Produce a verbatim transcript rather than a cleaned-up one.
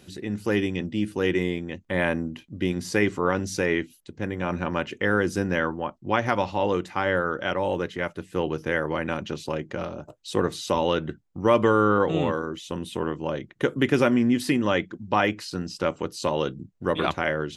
inflating and deflating and being safe or unsafe, depending on how much air is in there. Why, why have a hollow tire at all that you have to fill with air? Why not just like a sort of solid rubber mm. or some sort of like, because I mean, you've seen like bikes and stuff with solid rubber yeah. tires.